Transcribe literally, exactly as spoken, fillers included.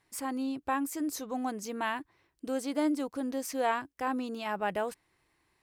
सानि बांसिन सुबुं अनजिमा, द'जिदाइन जौखोन्दोसोआ गामिनि आबादाव